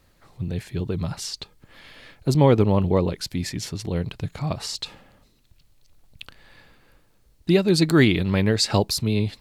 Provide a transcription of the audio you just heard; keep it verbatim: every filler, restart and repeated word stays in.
when they feel they must, as more than one warlike species has learned to their cost. The others agree, and my nurse helps me